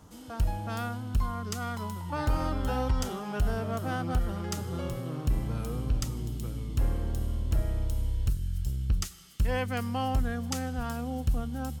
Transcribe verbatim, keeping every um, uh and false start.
Every morning when I open up